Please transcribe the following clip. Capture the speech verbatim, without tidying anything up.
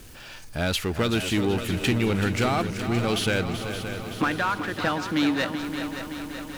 As for whether she will continue in her job, Reno said, "My doctor tells me that